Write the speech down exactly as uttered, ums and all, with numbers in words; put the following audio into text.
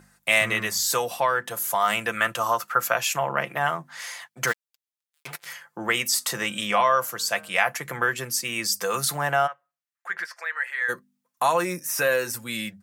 And mm. it is so hard to find a mental health professional right now. During rates to the E R for psychiatric emergencies, those went up. Quick disclaimer here. Ollie says we